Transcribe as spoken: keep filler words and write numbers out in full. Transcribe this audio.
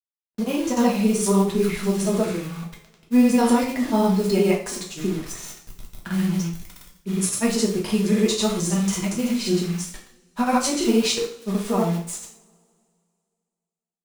Later I hastened to Philadelphia, where I commanded the exit troops, and, in spite of the king's rich offers and executions, our situation for France